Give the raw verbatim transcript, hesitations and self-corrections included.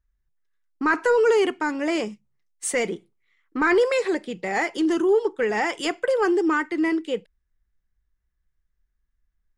மற்றவங்களும் இருப்பாங்களே. சரி, மணிமேகலை கிட்ட இந்த ரூமுக்குள்ள எப்படி வந்து மாட்டினன்னு கேட்டு